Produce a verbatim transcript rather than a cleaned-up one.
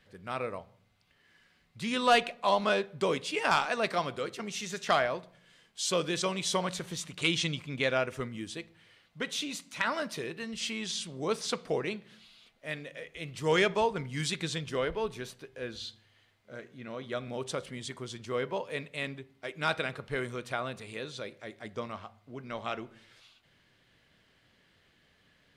Not at all. Do you like Alma Deutsch? Yeah, I like Alma Deutsch. I mean, she's a child, so there's only so much sophistication you can get out of her music. But she's talented, and she's worth supporting and enjoyable. The music is enjoyable, just as, uh, you know, young Mozart's music was enjoyable. And, and I, not that I'm comparing her talent to his. I, I, I don't know how, wouldn't know how to.